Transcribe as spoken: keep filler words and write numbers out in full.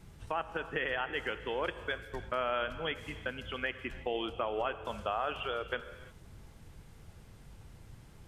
față de alegători, pentru că nu există niciun exit poll sau alt sondaj, pentru